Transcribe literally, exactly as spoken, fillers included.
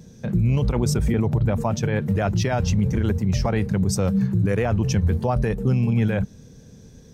Nu trebuie să fie locuri de afacere, de aceea cimitirele Timișoarei trebuie să le readucem pe toate în mâinile